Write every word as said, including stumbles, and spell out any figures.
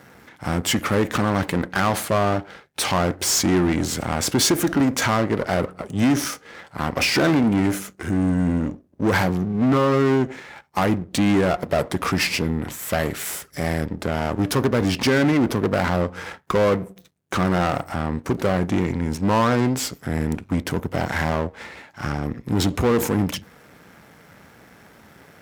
uh, to create kind of like an alpha type series, uh, specifically targeted at youth, um, Australian youth who will have no idea about the Christian faith. And uh, we talk about his journey, we talk about how God kind of um, put the idea in his mind, and we talk about how um, it was important for him to